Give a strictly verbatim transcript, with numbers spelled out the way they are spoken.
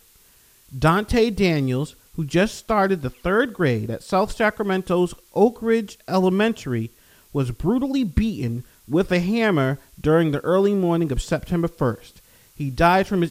Dante Daniels, who just started the third grade at South Sacramento's Oak Ridge Elementary, was brutally beaten with a hammer during the early morning of September first. He died from his